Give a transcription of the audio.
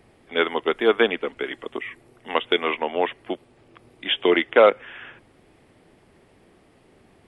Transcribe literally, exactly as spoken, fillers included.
Η Νέα Δημοκρατία δεν ήταν περίπατος. Είμαστε ένας νομός που ιστορικά